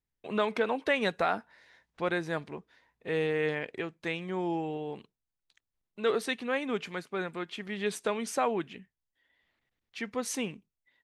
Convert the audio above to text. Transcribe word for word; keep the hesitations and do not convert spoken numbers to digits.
Não que eu não tenha, tá? Por exemplo, é, eu tenho. Não, eu sei que não é inútil, mas, por exemplo, eu tive gestão em saúde. Tipo assim.